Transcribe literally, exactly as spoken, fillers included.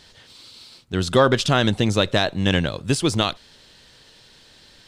there was garbage time and things like that. No, no, no. This was not.